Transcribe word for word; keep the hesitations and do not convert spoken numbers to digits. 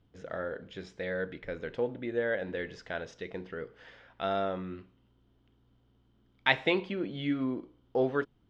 are just there because they're told to be there, and they're just kind of sticking through. Um, I think you you over